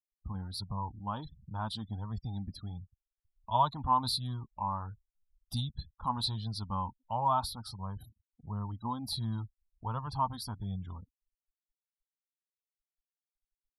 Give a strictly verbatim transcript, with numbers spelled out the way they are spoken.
players about life, magic, and everything in between. All I can promise you are deep conversations about all aspects of life, where we go into whatever topics that they enjoy.